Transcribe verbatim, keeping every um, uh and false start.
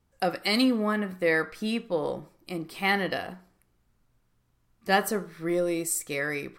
of any one of their people in Canada, that's a really scary